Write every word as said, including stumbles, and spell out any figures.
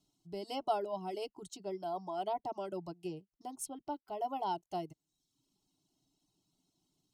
ಬೆಲೆ ಬಾಳೋ ಹಳೆ ಕುರ್ಚಿಗಳ್ನ ಮಾರಾಟ ಮಾಡೋ ಬಗ್ಗೆ ನಂಗ್ ಸ್ವಲ್ಪ ಕಳವಳ ಆಗ್ತಾ ಇದೆ.